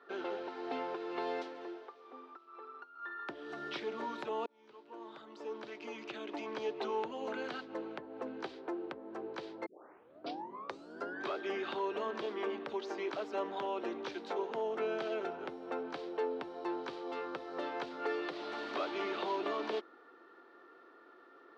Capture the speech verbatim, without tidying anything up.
چه روزایی رو با هم زندگی کردیم یه دوره، ولی حالا نمیپرسی ازم حالت چطوره، ولی حالا